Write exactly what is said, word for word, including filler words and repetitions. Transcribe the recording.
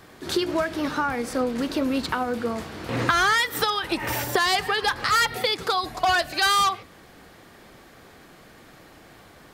Keep working hard so we can reach our goal. I'm so excited for the obstacle course, y'all!